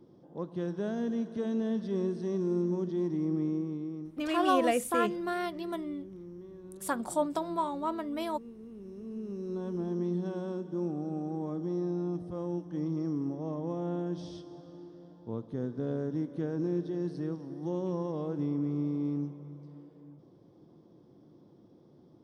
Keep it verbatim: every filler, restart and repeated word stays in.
وكذلك نجزي المجرمين นี่ไม่มีอะไรสั้นมากนี่มันสังคมต้องมองว่ามันไม่مهاد ومن فوقهم غواش وكذلك نجزي الظالمين